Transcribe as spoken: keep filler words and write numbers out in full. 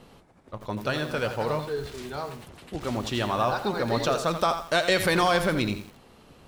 Los containers te dejo, bro. Uh, qué mochilla me ha dado. Uh, qué mocha. Salta. Eh, F, no, F mini.